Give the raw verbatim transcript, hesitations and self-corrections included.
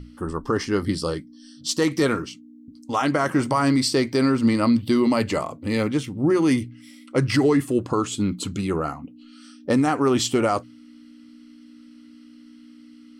linebackers are appreciative. He's like, steak dinners. Linebackers buying me steak dinners. I mean, I'm doing my job. You know, just really a joyful person to be around. And that really stood out.